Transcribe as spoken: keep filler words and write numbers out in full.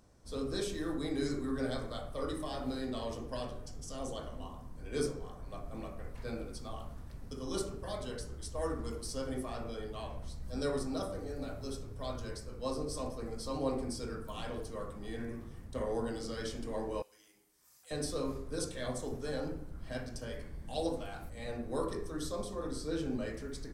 So this year, we knew that we were going to have about thirty-five million dollars in projects. It sounds like a lot, and it is a lot. I'm not, I'm not going to pretend that it's not. But the list of projects that we started with was seventy-five million dollars. And there was nothing in that list of projects that wasn't something that someone considered vital to our community, to our organization, to our well-being. And so this council then had to take all of that and work it through some sort of decision matrix to